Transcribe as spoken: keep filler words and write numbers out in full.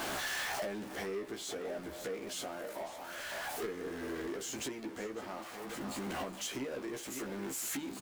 alle pabesagerne bag sig, og øh, jeg synes egentlig, at Pape har håndteret det efterfølgende fint.